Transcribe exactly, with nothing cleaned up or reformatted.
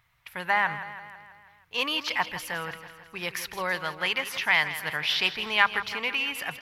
For them. In each episode, we explore the latest trends that are shaping the opportunities of